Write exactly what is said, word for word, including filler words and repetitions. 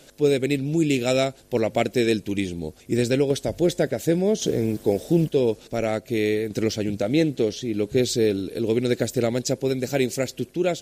puede venir muy ligada por la parte del turismo. Y desde luego esta apuesta que hacemos en conjunto para que entre los ayuntamientos y lo que es el, el Gobierno de Castilla-La Mancha pueden dejar infraestructuras